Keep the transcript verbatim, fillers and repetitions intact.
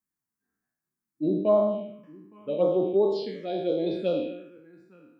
Upam, da vas bo pot še kdaj zanesel.